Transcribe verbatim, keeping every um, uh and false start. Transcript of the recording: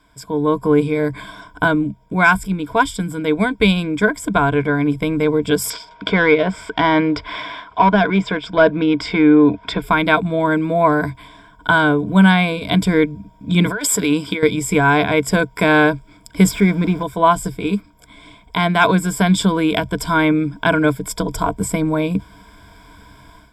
school locally here um, were asking me questions, and they weren't being jerks about it or anything. They were just curious, and all that research led me to to find out more and more. Uh, when I entered university here at U C I, I took uh, history of medieval philosophy, and that was essentially at the time, I don't know if it's still taught the same way